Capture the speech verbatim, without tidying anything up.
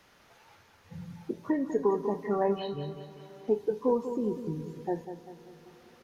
The principal decoration is the Four Seasons as